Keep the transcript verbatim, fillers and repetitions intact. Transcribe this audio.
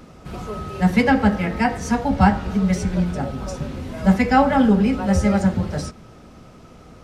De fet, el patriarcat s'ha ocupat d'invisibilitzar-les, de fer caure en l'oblit les seves aportacions.